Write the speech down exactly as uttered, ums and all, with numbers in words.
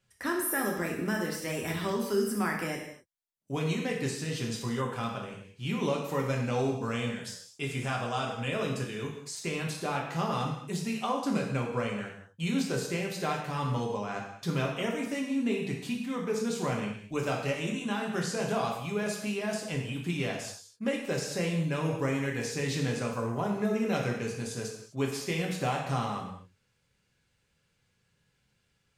Come celebrate Mother's Day at Whole Foods Market. When you make decisions for your company, you look for the no-brainers. If you have a lot of mailing to do, Stamps dot com is the ultimate no-brainer. Use the Stamps dot com mobile app to mail everything you need to keep your business running with up to eighty-nine percent off U S P S and U P S. Make the same no-brainer decision as over one million other businesses with Stamps dot com.